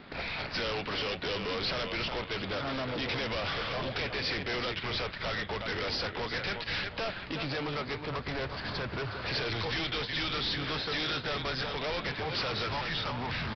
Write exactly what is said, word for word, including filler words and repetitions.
უბრალოდ სანაპიროს კორტები და იქნება უკეთესი, ბევრად უბრალოდ კარგი კორტები, რასაც აკვაკეთებთ და იქ ზემოთ გაკეთდება კიდევ ცენტრი. ჯიუდოს ჯიუდოს ჯიუდოს დარბაზი ხო გავაკეთებთ სადაც